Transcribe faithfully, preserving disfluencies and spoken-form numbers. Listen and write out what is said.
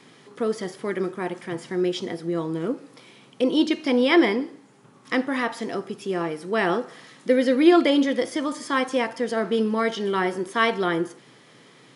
process for democratic transformation, as we all know. In Egypt and Yemen, and perhaps in O P T I as well, there is a real danger that civil society actors are being marginalized and sidelined